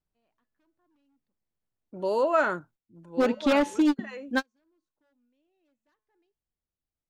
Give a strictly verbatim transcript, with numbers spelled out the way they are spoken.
Boa, boa, Porque assim, gostei. nós vamos comer exatamente